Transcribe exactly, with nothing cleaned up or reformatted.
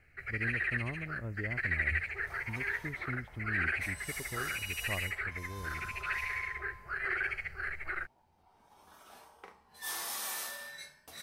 but in the phenomena of the Avanai, mixture seems to me to be typical of the products of the world.